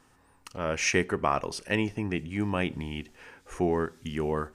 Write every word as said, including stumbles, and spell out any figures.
uh, shaker bottles, anything that you might need for your